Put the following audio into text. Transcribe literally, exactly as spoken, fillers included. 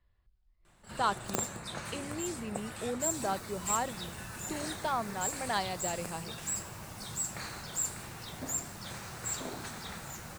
ਤਾਂ ਕਿ ਇੱਨੀ ਦਿਨੀਂ ਓਣਮ ਦਾ ਤਿਉਹਾਰ ਵੀ ਧੂਮਧਾਮ ਨਾਲ ਮਨਾਇਆ ਜਾ ਰਿਹਾ ਹੈ।